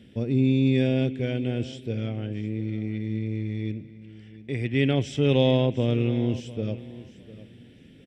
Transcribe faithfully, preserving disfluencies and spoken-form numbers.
وإياك نستعين اهدنا الصراط المستقيم